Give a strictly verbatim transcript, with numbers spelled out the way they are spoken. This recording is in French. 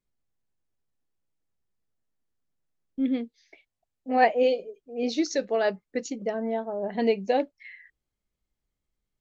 Mhm. Ouais, et, et juste pour la petite dernière euh, anecdote,